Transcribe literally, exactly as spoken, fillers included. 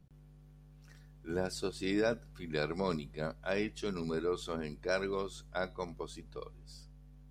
La Sociedad Filarmónica ha hecho numerosos encargos a compositores.